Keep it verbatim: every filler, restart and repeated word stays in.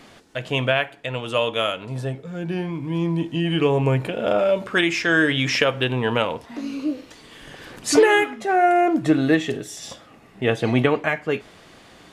I came back and it was all gone. He's like, I didn't mean to eat it all. I'm like, uh, I'm pretty sure you shoved it in your mouth. Snack time! Delicious. Yes, and we don't act like